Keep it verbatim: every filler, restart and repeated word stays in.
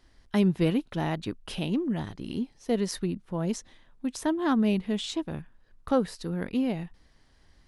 "I'm very glad you came, Ratty," said a sweet voice, which somehow made her shiver, close to her ear.